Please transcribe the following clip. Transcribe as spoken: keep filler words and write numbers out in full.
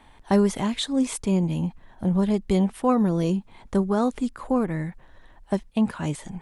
I was actually standing on what had been formerly the wealthy quarter of Enkhuizen.